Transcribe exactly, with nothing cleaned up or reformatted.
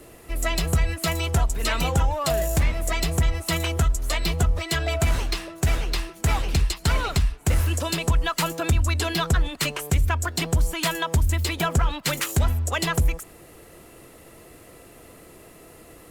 Send, send, send it up in my hole. Send, send, send, send it up, send it up in my belly, belly, belly, belly. Listen to me good, now come to me, we do no antics. This a pretty pussy and a pussy for your ramp with. When I six